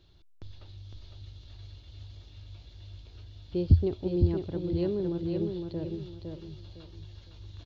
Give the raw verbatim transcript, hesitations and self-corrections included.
песня у меня проблемы моргенштерн